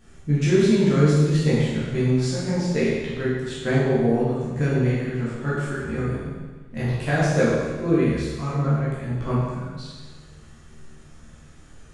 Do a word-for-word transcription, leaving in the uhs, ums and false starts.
New Jersey enjoys the distinction of being the second state to break the stranglehold of the gun makers of Hartford, New York, and to cast out the odious automatic and pump guns.